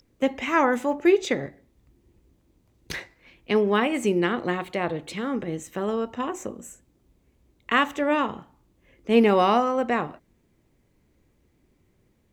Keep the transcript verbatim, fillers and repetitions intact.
the powerful preacher. And why is he not laughed out of town by his fellow apostles? After all, they know all about